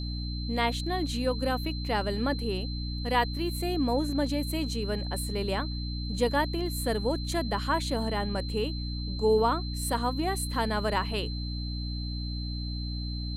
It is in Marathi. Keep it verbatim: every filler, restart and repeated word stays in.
नॅशनल जिओग्राफिक ट्रॅव्हलमध्ये रात्रीचे मौजमजेचे जीवन असलेल्या जगातील सर्वोच्च दहा शहरांमध्ये गोवा सहाव्या स्थानावर आहे.